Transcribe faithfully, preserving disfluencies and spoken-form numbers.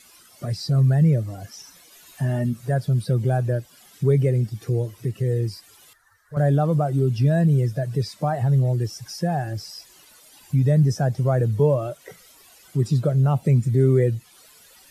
by so many of us. And that's why I'm so glad that we're getting to talk, because what I love about your journey is that despite having all this success, you then decide to write a book, which has got nothing to do with